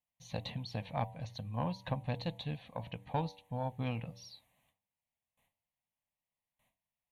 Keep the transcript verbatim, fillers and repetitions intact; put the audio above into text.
set himself up as the most competitive of the post-war builders.